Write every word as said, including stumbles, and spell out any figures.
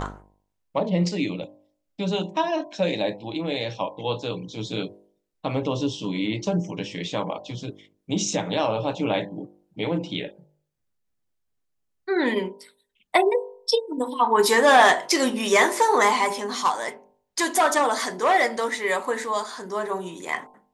完全自由的，就是他可以来读，因为好多这种就是他们都是属于政府的学校嘛，就是你想要的话就来读，没问题的。嗯，哎，那这样的话，我觉得这个语言氛围还挺好的，就造就了很多人都是会说很多种语言。